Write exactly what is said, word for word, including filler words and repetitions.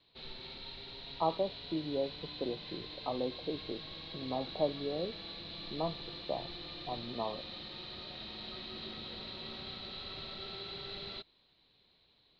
Other studio facilities are located in Montpellier, Manchester and Norwich.